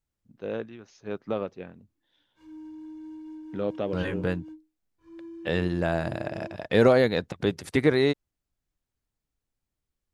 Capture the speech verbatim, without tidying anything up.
متهيألي بس هي اتلغت يعني، اللي هو بتاع طيب برشلونة. انت ال... ايه رأيك؟ طب تفتكر ايه